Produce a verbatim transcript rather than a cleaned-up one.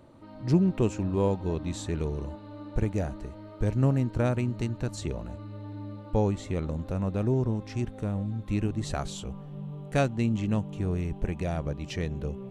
Giunto sul luogo disse loro: pregate per non entrare in tentazione. Poi si allontanò da loro circa un tiro di sasso, cadde in ginocchio e pregava dicendo: